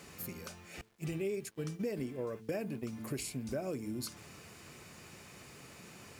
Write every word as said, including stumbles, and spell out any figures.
In an age when many are abandoning Christian values,